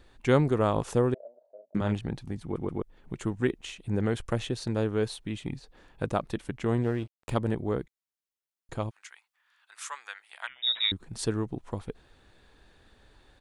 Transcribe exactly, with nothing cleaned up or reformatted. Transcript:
Jerome Garral thoroughly management of these wood, wood, wood, which were rich in the most precious and diverse species, adapted for joinery, cabinet work, carpentry, and from them he added considerable profit.